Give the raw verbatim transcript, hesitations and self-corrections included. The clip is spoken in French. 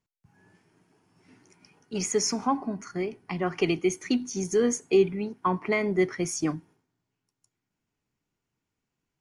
Ils se sont rencontrés alors qu'elle était stripteaseuse et lui en pleine dépression.